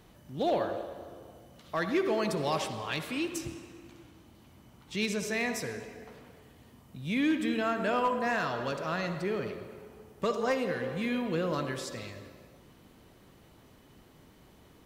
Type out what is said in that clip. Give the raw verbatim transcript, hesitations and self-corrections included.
Lord, are you going to wash my feet? Jesus answered, You do not know now what I am doing, but later you will understand.